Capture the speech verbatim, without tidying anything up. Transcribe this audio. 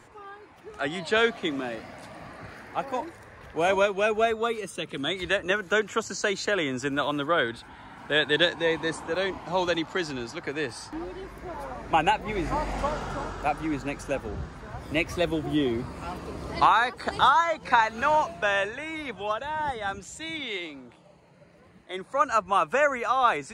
Are you joking, mate? I can't. Wait, wait, wait, wait, wait a second, mate. You don't never don't trust the Seychellians in the on the road. They they don't they they, they don't hold any prisoners. Look at this. Beautiful. Man, that view is that view is next level. Next level view. I I cannot believe what I am seeing in front of my very eyes.